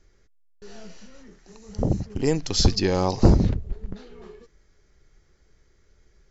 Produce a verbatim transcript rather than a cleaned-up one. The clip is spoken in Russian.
плинтус идеал